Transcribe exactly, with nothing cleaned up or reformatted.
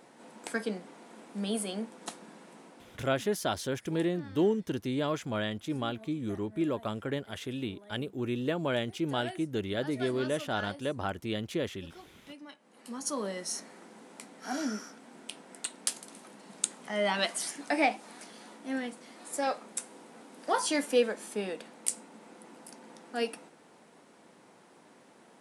freaking amazing. अठराशे सासष्ट मेरेन दोन तृतियांश मळ्यांची मालकी युरोपी लोकांकडेन आशिल्ली आनी उरिल्ल्या मळ्यांची मालकी दर्यादेगेवयल्या शारांतल्या भारतीयांची आशिल्ली. Muscle is. I don't. I love it. Okay. Anyways, so what's your favorite food? Like